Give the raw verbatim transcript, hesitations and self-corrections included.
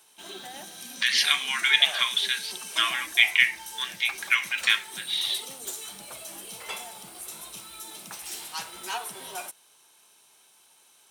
This award-winning house is now located on the Crowder campus.